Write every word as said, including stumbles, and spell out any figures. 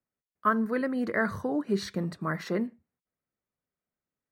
An bhfuilimid ar chomhthuiscint mar sin?